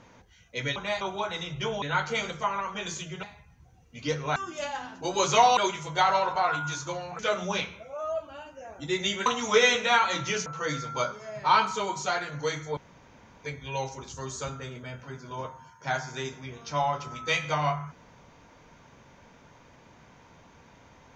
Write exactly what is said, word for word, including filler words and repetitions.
Amen. That know what and then doing. And I came to find out, minister, you know, you get life. Oh, yeah. What was all, you forgot all about it. You just go on. It doesn't win. Oh, my God. You didn't even, when you end down and just praise him. But yeah. I'm so excited and grateful. Thank the Lord for this first Sunday. Amen. Praise the Lord. Pastor Zay's we in charge. And we thank God.